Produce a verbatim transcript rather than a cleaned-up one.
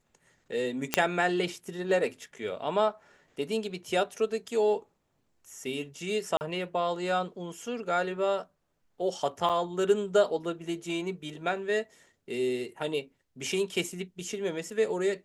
e, mükemmelleştirilerek çıkıyor. Ama dediğin gibi tiyatrodaki o seyirciyi sahneye bağlayan unsur galiba o hataların da olabileceğini bilmen ve e, hani bir şeyin kesilip biçilmemesi ve oraya